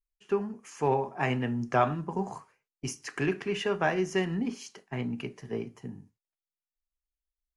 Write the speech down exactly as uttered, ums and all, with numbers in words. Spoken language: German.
Die Befürchtung vor einem Dammbruch ist glücklicherweise nicht eingetreten.